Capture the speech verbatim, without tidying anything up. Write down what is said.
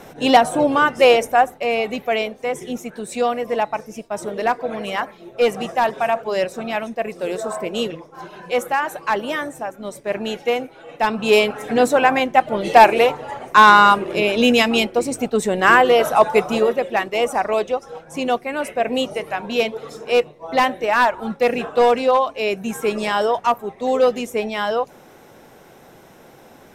Y la suma de estas eh, diferentes instituciones, de la participación de la comunidad, es vital para poder soñar un territorio sostenible. Estas alianzas nos permiten también no solamente apuntarle a eh, lineamientos institucionales, a objetivos de plan de desarrollo, sino que nos permite también eh, plantear un territorio eh, diseñado a futuro, diseñado